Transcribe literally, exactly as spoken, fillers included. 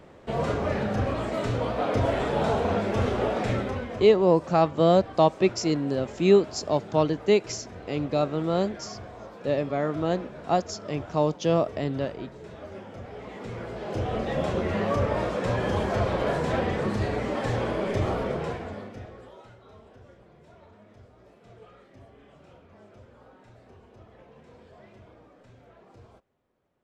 It will cover topics in the fields of politics and governance, the environment, arts and culture, and the